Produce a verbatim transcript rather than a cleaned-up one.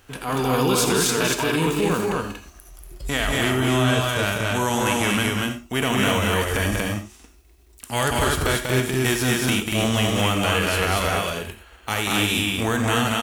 our loyal listeners are adequately informed. Yeah, yeah, we realize that we're only human. human. We don't we know everything. everything. Our perspective isn't the only one that is valid, that is valid. that is, we're not